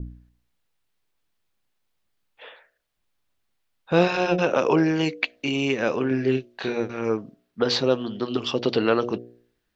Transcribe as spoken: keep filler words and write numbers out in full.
آه، اقول لك ايه اقول لك آه، مثلا من ضمن الخطط اللي انا كنت